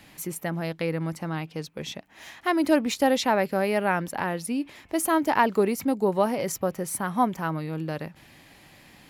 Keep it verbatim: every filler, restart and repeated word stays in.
سیستم‌های غیر متمرکز باشه. همینطور بیشتر شبکه‌های رمز ارزی به سمت الگوریتم گواه اثبات سهام تمایل داره.